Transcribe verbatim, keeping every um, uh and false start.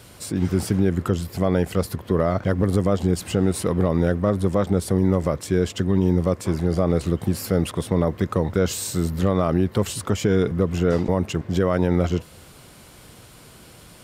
intensywnie wykorzystywana infrastruktura, jak bardzo ważny jest przemysł obronny, jak bardzo ważne są innowacje, szczególnie innowacje związane z lotnictwem, z kosmonautyką, też z dronami. To wszystko się dobrze łączy z działaniem na rzecz